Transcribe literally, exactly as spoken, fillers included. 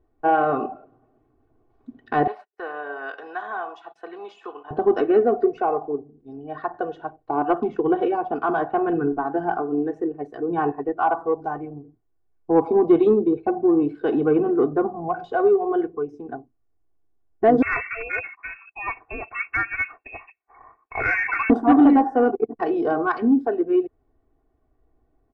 آه، عرفت آه، انها مش هتسلمني الشغل، هتاخد اجازه وتمشي على طول. يعني هي حتى مش هتعرفني شغلها ايه عشان انا اكمل من بعدها، او الناس اللي هيسالوني على حاجات اعرف ارد عليهم. هو في مديرين بيحبوا يخ- يبينوا اللي قدامهم وحش قوي وهم اللي كويسين قوي. مش مش عارفه ده بسبب ايه الحقيقه، مع اني خلي بالك